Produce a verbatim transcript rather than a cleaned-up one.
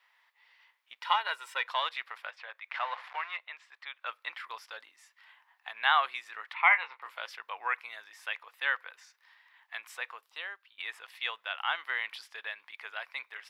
He taught as a psychology professor at the California Institute of Integral Studies, and now he's retired as a professor but working as a psychotherapist. And psychotherapy is a field that I'm very interested in because I think there's